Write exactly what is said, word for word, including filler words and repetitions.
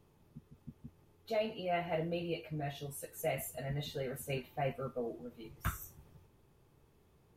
"Jane Eyre" had immediate commercial success and initially received favorable reviews.